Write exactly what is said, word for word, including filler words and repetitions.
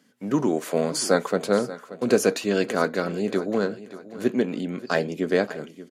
Dudo von Saint-Quentin und der Satiriker Garnier de Rouen widmeten ihm einige Werke.